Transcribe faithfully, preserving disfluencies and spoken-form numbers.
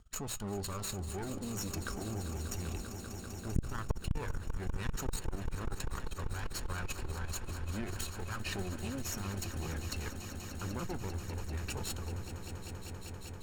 Stone is also very easy to clean and maintain. With proper care, your natural stone countertops or backsplash can last for years without showing any signs of wear and tear. Another benefit of natural stone